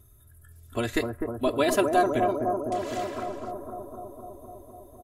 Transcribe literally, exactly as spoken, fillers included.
Por es que voy a saltar, pero...